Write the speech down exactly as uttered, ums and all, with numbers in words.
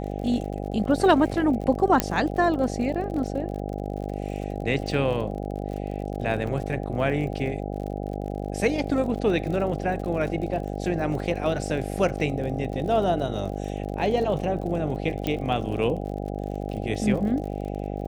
Y incluso la muestran un poco más alta, algo así era, no sé. De hecho, la demuestran como alguien que... ¿Sabes? Esto me gustó, de que no la mostraran como la típica soy una mujer, ahora soy fuerte e independiente. No, no, no, no. A ella la mostraron como una mujer que maduró, que creció. Uh-huh.